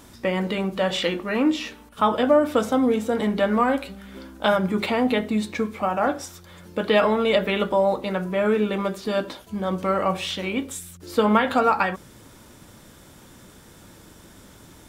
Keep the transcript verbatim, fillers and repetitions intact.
expanding their shade range. However, for some reason in Denmark, um, you can get these two products, but they're only available in a very limited number of shades. So my color I